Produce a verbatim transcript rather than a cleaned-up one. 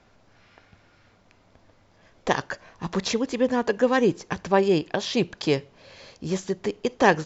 Так, а почему тебе надо говорить о твоей ошибке, если ты и так